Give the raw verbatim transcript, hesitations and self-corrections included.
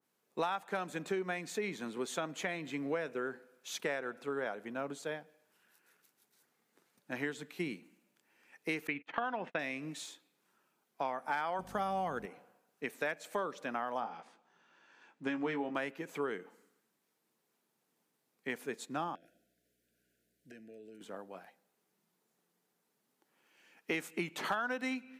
Life comes in two main seasons with some changing weather scattered throughout. Have you noticed that? Now here's the key. If eternal things are our priority, if that's first in our life, then we will make it through. If it's not, then we'll lose our way. If eternity